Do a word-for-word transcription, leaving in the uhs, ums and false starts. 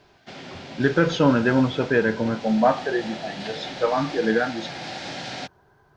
Le persone devono sapere come combattere e difendersi davanti alle grandi sfide.